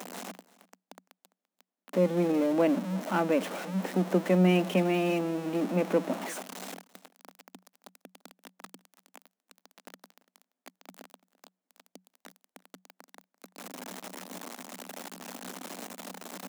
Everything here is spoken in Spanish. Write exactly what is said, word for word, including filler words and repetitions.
Terrible. Bueno, a ver, ¿tú qué me, qué me, me propones?